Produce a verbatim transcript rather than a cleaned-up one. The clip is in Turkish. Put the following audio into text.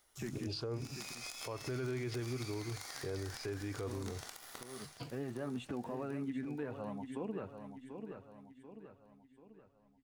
Çünkü insan partnerle de gezebilir, doğru. Yani sevdiği kadınla. Evet canım, işte o kahverengi birini de yakalamak zor da. Yakalamak zor da. Yakalamak zor da.